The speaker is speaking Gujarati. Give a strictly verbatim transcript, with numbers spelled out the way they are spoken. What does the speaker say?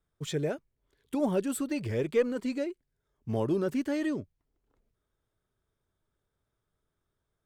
કૌસલ્યા, તું હજુ સુધી ઘેર કેમ નથી ગઈ? મોડું નથી થઈ રહ્યું?